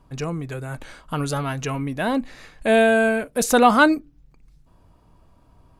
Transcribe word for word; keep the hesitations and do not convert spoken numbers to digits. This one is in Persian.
انجام میدادن، هنوز هم انجام میدن. اصطلاحاً